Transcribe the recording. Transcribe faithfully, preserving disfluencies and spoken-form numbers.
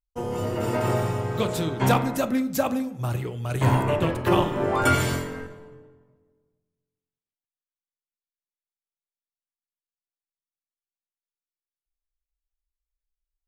Go to w w w dot mario mariani dot com.